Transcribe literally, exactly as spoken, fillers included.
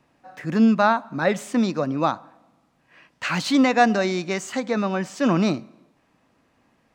들은 바 말씀이거니와 다시 내가 너희에게 새 계명을 쓰노니